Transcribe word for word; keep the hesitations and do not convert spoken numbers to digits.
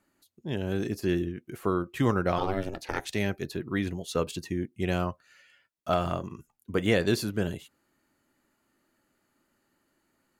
you know, it's a, for two hundred dollars and a tax stamp, it's a reasonable substitute, you know? Um, but yeah, this has been a